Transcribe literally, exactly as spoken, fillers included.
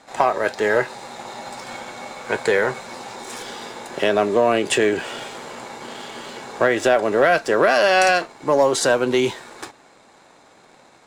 pot right there, right there, and I'm going to raise that one to right there, right below seventy.